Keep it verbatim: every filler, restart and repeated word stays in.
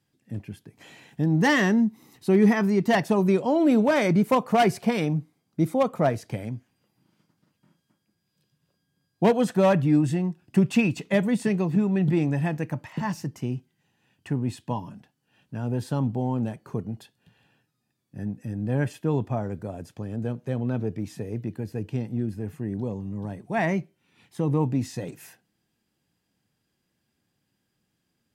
Interesting. And then, so you have the attack. So the only way, before Christ came, before Christ came, what was God using to teach every single human being that had the capacity to respond? Now, there's some born that couldn't, and, and they're still a part of God's plan. They, they will never be saved because they can't use their free will in the right way, so they'll be safe.